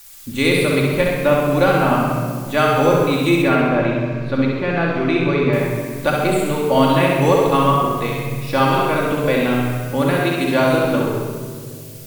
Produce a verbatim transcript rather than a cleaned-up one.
ਜੇ ਸਮੀਖਿਅਕ ਦਾ ਪੂਰਾ ਨਾਮ ਜਾਂ ਹੋਰ ਨਿੱਜੀ ਜਾਣਕਾਰੀ ਸਮੀਖਿਆ ਨਾਲ ਜੁੜੀ ਹੋਈ ਹੈ, ਤਾਂ ਇਸ ਨੂੰ ਔਨਲਾਈਨ ਹੋਰ ਥਾਵਾਂ ਉੱਤੇ ਸ਼ਾਮਲ ਕਰਨ ਤੋਂ ਪਹਿਲਾਂ ਉਹਨਾਂ ਦੀ ਇਜਾਜ਼ਤ ਲਓ।